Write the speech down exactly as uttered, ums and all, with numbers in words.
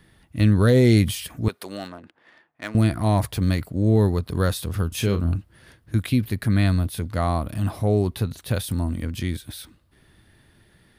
enraged with the woman, and went off to make war with the rest of her children, who keep the commandments of God and hold to the testimony of Jesus.